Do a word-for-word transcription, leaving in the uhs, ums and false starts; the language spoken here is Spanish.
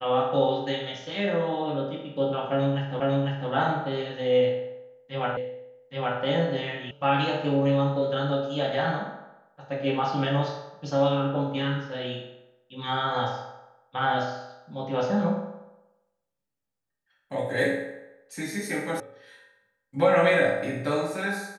trabajos de mesero, lo típico, trabajar en un restaurante, en un restaurante de, de, bar- de bartender y varias que uno iba encontrando aquí y allá, ¿no? Hasta que más o menos empezaba a ganar confianza y, y más, más motivación, ¿no? Ok, sí, sí, cien por ciento. Bueno, mira, entonces